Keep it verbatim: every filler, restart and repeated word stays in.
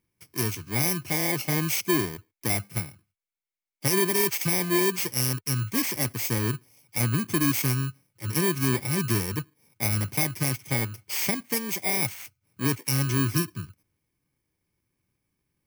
is ron paws homeschool dot com. Hey everybody, it's Tom Woods, and in this episode, I'm reproducing an interview I did on a podcast called Something's Off with Andrew Heaton.